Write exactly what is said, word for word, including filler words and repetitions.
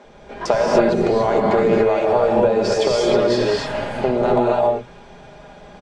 So I had these bright green like home-based trousers from them on.